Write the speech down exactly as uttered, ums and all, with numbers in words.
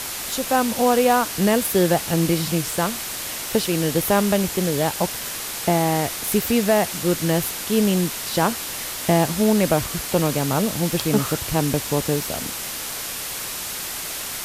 tjugofemåriga Nelsive Ndignissa försvinner i december nittionio och eh, Sifive Goodness Ginincha, eh, hon är bara sjutton år gammal. Hon försvinner i september tvåtusen.